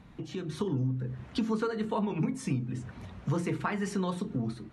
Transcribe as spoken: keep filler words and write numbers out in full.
absoluta, que funciona de forma muito simples. Você faz esse nosso curso,